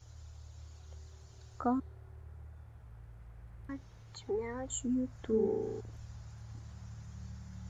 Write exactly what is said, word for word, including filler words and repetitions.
Катать мяч ютуб.